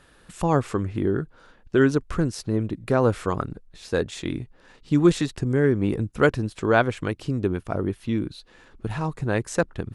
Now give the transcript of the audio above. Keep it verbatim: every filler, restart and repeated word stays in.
"Far from here, there is a prince named Galifron," said she. "He wishes to marry me and threatens to ravish my kingdom if I refuse. But how can I accept him?